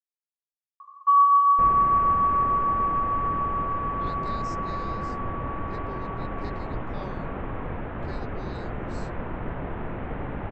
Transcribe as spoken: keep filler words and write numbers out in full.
My guess is people would be picking apart Caleb Williams